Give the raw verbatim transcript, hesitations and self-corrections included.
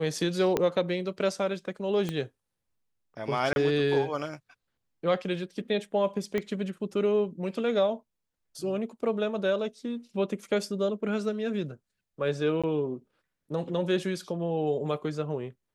conhecidos, eu, eu acabei indo para essa área de tecnologia. É uma área muito boa, né? Eu acredito que tem tipo, uma perspectiva de futuro muito legal. O único problema dela é que vou ter que ficar estudando pro resto da minha vida. Mas eu não, não vejo isso como uma coisa ruim.